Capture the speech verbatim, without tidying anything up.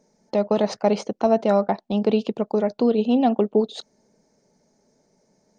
korras karistatava teoga ning riigiprokuratuuri hinnangul puudus